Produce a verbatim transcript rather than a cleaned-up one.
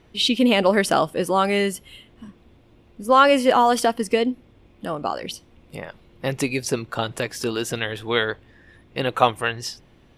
She can handle herself as long as, as long as all her stuff is good, no one bothers. Yeah. And to give some context to listeners, we're in a conference